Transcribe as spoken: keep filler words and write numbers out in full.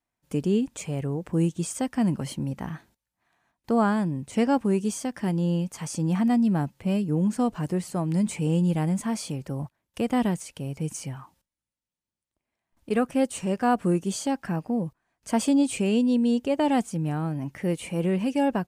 들이 죄로 보이기 시작하는 것입니다. 또한 죄가 보이기 시작하니 자신이 하나님 앞에 용서받을 수 없는 죄인이라는 사실도 깨달아지게 되지요. 이렇게 죄가 보이기 시작하고 자신이 죄인임이 깨달아지면 그 죄를 해결받기